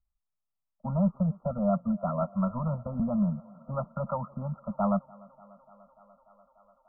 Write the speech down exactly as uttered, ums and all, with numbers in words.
Coneixen i saber aplicar les mesures d'aïllament i les precaucions que cal aplicar.